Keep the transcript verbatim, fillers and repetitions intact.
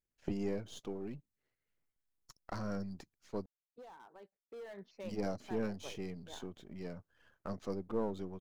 fear story, and for Yeah, like fear and shame yeah, fear and like, shame. yeah. So to, yeah, and for the girls, it was